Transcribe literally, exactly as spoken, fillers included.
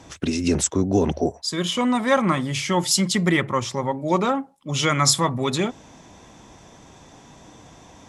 в президентскую гонку. Совершенно верно. Еще в сентябре прошлого года, уже на свободе,